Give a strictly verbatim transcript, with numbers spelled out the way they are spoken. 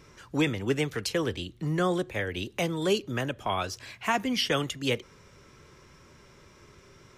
Women with infertility, nulliparity, and late menopause have been shown to be at